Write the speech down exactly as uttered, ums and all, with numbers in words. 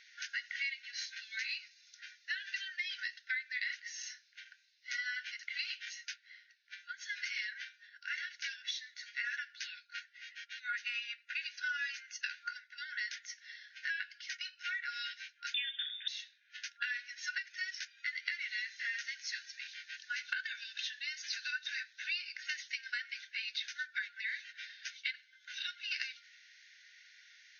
I create a new story, then I'm gonna name it Partner X, and hit create. Once I'm in, I have the option to add a block or a predefined uh, component that can be part of a page. I can select it and edit it as it suits me. My other option is to go to a pre-existing landing page from a partner and copy a